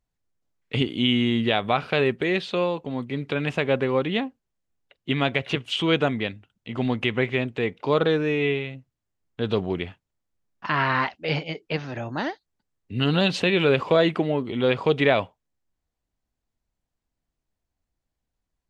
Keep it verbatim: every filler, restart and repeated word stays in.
Y, y ya baja de peso, como que entra en esa categoría. Y Makachev sube también. Y como que prácticamente corre de, de Topuria. Ah, ¿es, es- es broma? No, no, en serio, lo dejó ahí como, lo dejó tirado.